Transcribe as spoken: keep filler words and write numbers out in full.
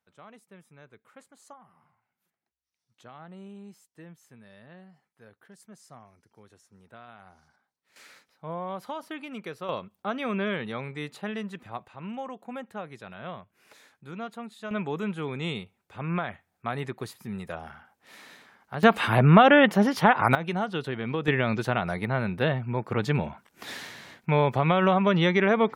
Johnny Stimson의 The Christmas Song. Johnny Stimson의 The Christmas Song 듣고 오셨습니다. 어, 서슬기님께서 아니 오늘 영디 챌린지 반모로 코멘트하기잖아요. 누나 청취자는 뭐든 좋으니 반말 많이 듣고 싶습니다. 아, 제가 반말을 사실 잘 안 하긴 하죠. 저희 멤버들이랑도 잘 안 하긴 하는데 뭐 그러지 뭐. 뭐 반말로 한번 이야기를 해볼까